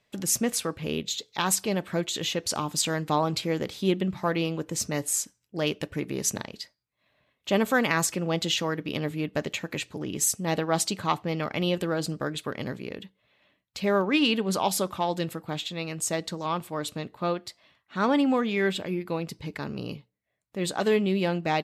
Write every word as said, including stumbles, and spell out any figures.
The Smiths were paged. Askin approached a ship's officer and volunteered that he had been partying with the Smiths late the previous night. Jennifer and Askin went ashore to be interviewed by the Turkish police. Neither Rusty Kaufman nor any of the Rosenbergs were interviewed. Tara Reid was also called in for questioning and said to law enforcement, quote, "How many more years are you going to pick on me? There's other new young bad